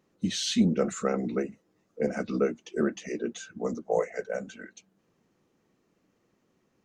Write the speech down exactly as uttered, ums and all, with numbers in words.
He seemed unfriendly, and had looked irritated when the boy had entered.